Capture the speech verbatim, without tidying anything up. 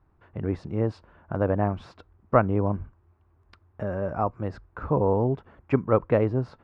in recent years, and they've announced a brand new one. Uh, album is called Jump Rope Gazers,